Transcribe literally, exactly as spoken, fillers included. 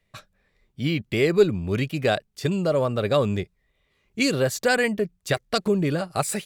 ఈ టేబుల్ మురికిగా, చిందరవందరగా ఉంది, ఈ రెస్టారెంట్ చెత్తకుండీలా, అసహ్యంగా ఉంది.